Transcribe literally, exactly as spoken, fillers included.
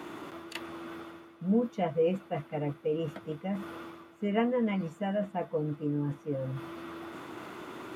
Muchas de estas características serán analizadas a continuación.